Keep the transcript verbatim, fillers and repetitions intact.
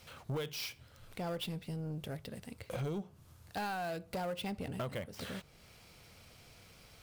which Gower Champion directed, I think. Who? Uh, Gower Champion. I okay. Think was the